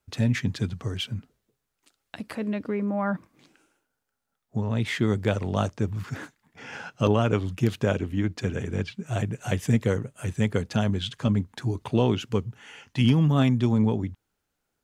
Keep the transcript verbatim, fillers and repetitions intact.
attention to the person. I couldn't agree more. Well, I sure got a lot of a lot of gift out of you today. That's I I think our I think our time is coming to a close. But do you mind doing what we